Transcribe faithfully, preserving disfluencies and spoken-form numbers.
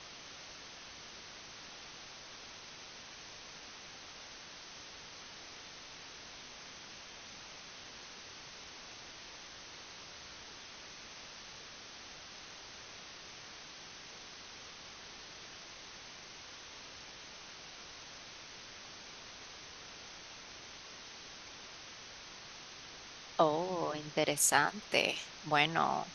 Oh, interesante. Bueno.